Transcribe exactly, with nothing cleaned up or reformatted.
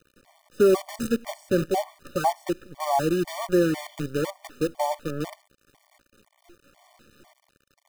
So this is a simple, classic variety of variations of football terms.